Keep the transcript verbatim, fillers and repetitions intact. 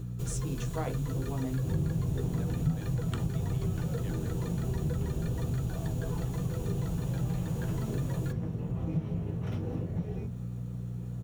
Speech frightened the woman.